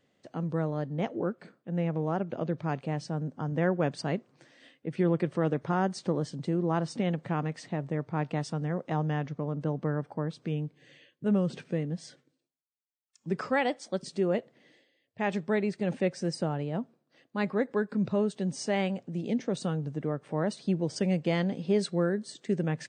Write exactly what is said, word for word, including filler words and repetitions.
Umbrella Network, and they have a lot of other podcasts on, on their website. If you're looking for other pods to listen to, a lot of stand-up comics have their podcasts on there. Al Madrigal and Bill Burr, of course, being the most famous. The credits, let's do it. Patrick Brady's going to fix this audio. Mike Rickberg composed and sang the intro song to The Dork Forest. He will sing again his words to the Mexican